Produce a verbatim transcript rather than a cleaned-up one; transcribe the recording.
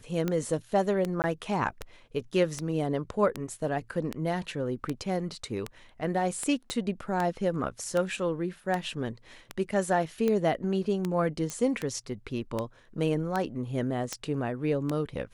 him is a feather in my cap. It gives me an importance that I couldn't naturally pretend to, and I seek to deprive him of social refreshment because I fear that meeting more disinterested people may enlighten him as to my real motive.